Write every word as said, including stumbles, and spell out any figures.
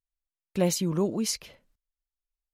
Glaciologisk